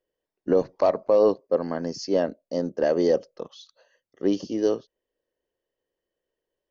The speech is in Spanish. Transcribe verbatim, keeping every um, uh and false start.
Los párpados permanecían entreabiertos, rígidos.